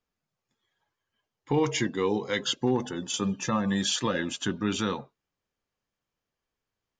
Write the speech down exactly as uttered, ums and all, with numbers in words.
Portugal exported some Chinese slaves to Brazil.